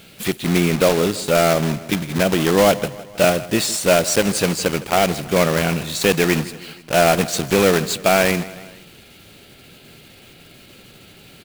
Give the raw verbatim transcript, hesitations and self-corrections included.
fifty million dollars. Um, big, big number, you're right, but uh, this uh, seven seven seven partners have gone around, as you said, they're in, uh, I think, Sevilla in Spain,